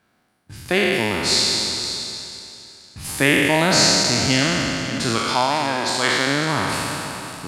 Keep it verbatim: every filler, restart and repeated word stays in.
Faithfulness. Faithfulness to Him and to the calling that He's placed in your life.